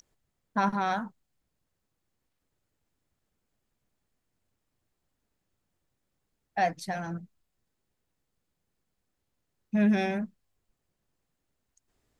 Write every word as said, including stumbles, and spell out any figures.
हाँ हाँ। अच्छा। हम्म हम्म।